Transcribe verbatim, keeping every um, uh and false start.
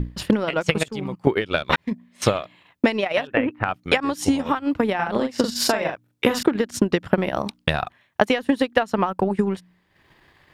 finde ud af at logge på Zoom. Jeg tænker, de må kunne et eller andet. Så men ja, jeg, jeg, jeg må sige hånden på hjertet, ikke? Så, så jeg, jeg er sgu lidt sådan deprimeret. Ja. Altså, jeg synes ikke, der er så meget god jule.